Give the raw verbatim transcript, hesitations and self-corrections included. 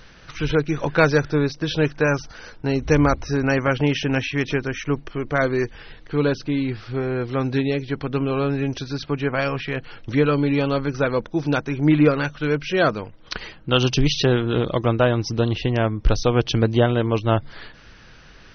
Przy wszelkich okazjach turystycznych teraz temat najważniejszy na świecie to ślub pary królewskiej w, w Londynie, gdzie podobno Londyńczycy spodziewają się wielomilionowych zarobków na tych milionach, które przyjadą. No rzeczywiście, oglądając doniesienia prasowe czy medialne, można